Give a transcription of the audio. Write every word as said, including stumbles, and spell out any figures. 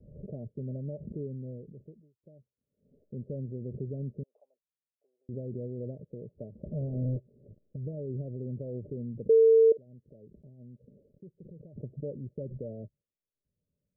casting when I'm not doing the, the football stuff, in terms of the presenting, commentary, radio, all of that sort of stuff. I'm very heavily involved in the landscape, and just to pick up on what you said there,